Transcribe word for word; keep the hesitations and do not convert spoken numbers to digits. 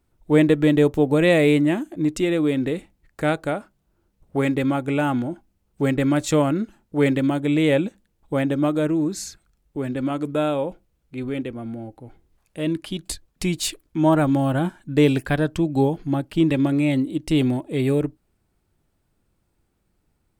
Wende bende opogore ahinya, nitiere wende kaka wende mag lamo, wende machon, wende mag liel, wende mag arus, wende mag dhaw gi wende mamoko. En kit tich moro amora, del kata tugo ma kinde mang'eny itimo e yor